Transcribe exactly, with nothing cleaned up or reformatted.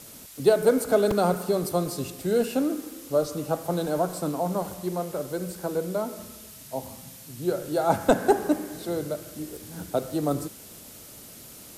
Der Adventskalender hat vierundzwanzig Türchen. Ich weiß nicht, hat von den Erwachsenen auch noch jemand Adventskalender? Auch hier, ja, schön, hat jemand.